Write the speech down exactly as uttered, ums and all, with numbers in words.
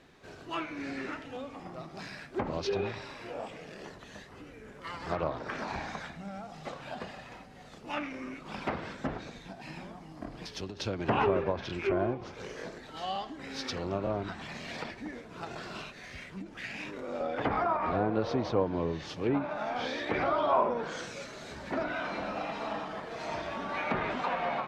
Austin. Not on. Still determined to try Boston Crab. Still not on. And a seesaw move. Three.